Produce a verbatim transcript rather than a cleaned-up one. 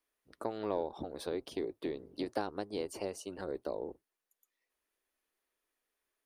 公路洪水橋段要搭乜嘢車先去到